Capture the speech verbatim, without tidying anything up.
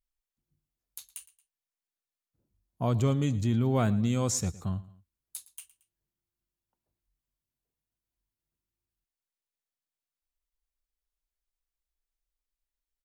Ọjọ́ méje ló wà ní ọ̀sẹ̀ kan.